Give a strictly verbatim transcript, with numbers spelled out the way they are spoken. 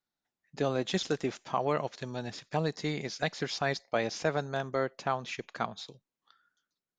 The legislative power of the municipality is exercised by a seven-member township council.